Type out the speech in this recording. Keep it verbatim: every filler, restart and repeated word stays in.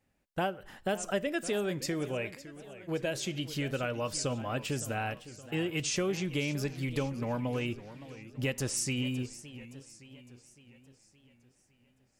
That that's I think that's the other thing too with like with S G D Q that I love so much is that it, it shows you games that you don't normally get to see